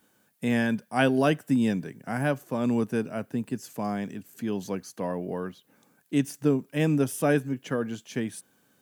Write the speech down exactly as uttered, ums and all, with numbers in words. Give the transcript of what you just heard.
And I like the ending. I have fun with it. I think it's fine. It feels like Star Wars. It's the and the seismic charges chase